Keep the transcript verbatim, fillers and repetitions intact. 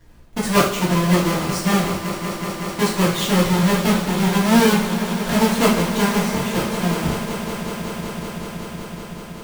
His watch with another understanding. His watch showed him how deeply he knew, and his rapid jealousy shocked him.